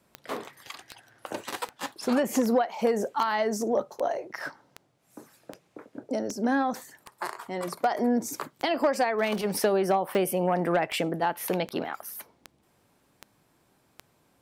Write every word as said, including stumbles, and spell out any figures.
So this is what his eyes look like. And his mouth, and his buttons. And of course I arrange him so he's all facing one direction, but that's the Mickey Mouse.